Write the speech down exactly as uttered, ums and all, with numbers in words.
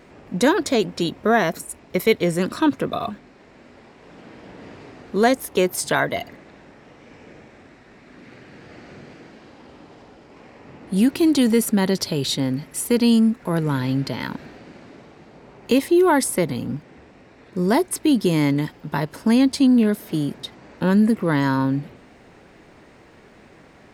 Don't take deep breaths if it isn't comfortable. Let's get started. You can do this meditation sitting or lying down. If you are sitting, let's begin by planting your feet on the ground